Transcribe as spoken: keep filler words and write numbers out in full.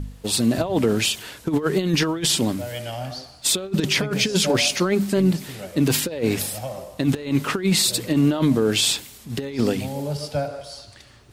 and elders who were in Jerusalem. Very nice. So the churches were strengthened in the faith, and they increased in numbers daily.